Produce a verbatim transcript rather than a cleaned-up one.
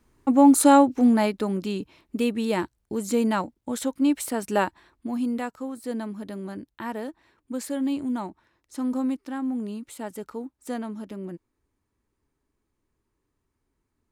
बंसआव बुंनाय दं दि देवीआ उज्जैनाव अश'कनि फिसाज्ला महिन्दाखौ जोनोम होदोंमोन आरो बोसोरनै उनाव संघमित्रा मुंनि फिसाजोखौ जोनोम होदोंमोन।